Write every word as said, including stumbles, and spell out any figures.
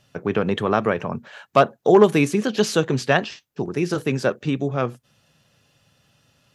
we don't need to elaborate on. But all of these, these are just circumstantial. These are things that people have